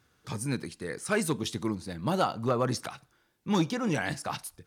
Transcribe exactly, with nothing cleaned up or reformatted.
訪ねてきて催促してくるんですね。まだ具合悪いですか？もういけるんじゃないですかつって。